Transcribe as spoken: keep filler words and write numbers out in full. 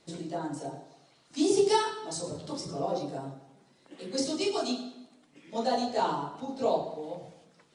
esulitanza fisica ma soprattutto psicologica, e questo tipo di modalità purtroppo